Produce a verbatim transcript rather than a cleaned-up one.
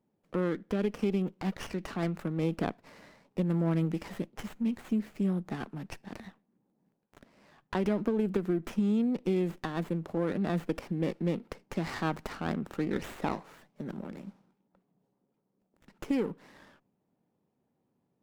or dedicating extra time for makeup in the morning because it just makes you feel that much better. I don't believe the routine is as important as the commitment to have time for yourself in the morning. Two,